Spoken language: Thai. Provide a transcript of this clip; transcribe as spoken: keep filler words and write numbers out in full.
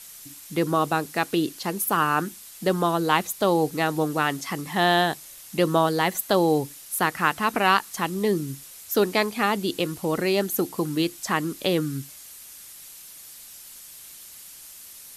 เดอะมอลล์บางกะปิชั้นสามเดอะมอลล์ไลฟ์สโตร์งามวงวานชั้นห้าเดอะมอลล์ไลฟ์สโตร์สาขาท่าพระชั้นหนึ่งศูนย์การค้าดีเอ็มโพเรียมสุขุมวิทชั้น เอ็ม